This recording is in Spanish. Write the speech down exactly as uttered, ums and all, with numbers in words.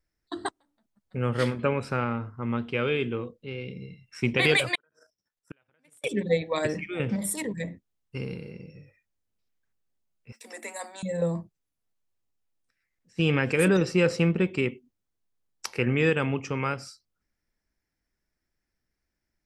Nos remontamos a, a Maquiavelo. Eh, Me, citaría me- la me- me sirve frase, igual, ¿sirve? me sirve Eh, que me tengan miedo. sí, Maquiavelo decía siempre que, que el miedo era mucho más